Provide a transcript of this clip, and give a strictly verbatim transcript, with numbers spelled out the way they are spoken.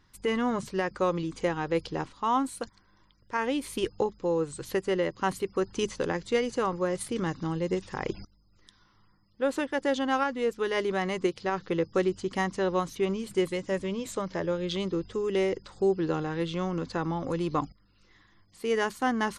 dénonce l'accord militaire avec la France. Paris s'y oppose. C'était les principaux titres de l'actualité. En voici maintenant les détails. Le secrétaire général du Hezbollah libanais déclare que les politiques interventionnistes des États-Unis sont à l'origine de tous les troubles dans la région, notamment au Liban. Syed Hassan Nasrallah